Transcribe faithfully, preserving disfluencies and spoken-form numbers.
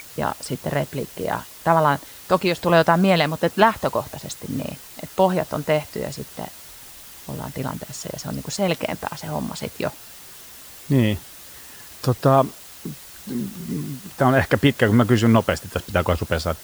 ja sitten repliikki. Ja tavallaan, toki jos tulee jotain mieleen, mutta et lähtökohtaisesti niin, että pohjat on tehty ja sitten ollaan tilanteessa ja se on niinku selkeämpää se homma sitten jo. Niin. Tota, tämä on ehkä pitkä, kun mä kysyn nopeasti, tässä pitää kohta rupea